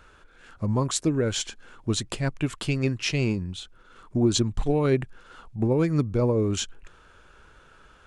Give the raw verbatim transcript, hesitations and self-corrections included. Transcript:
Amongst the rest was a captive king in chains, who was employed blowing the bellows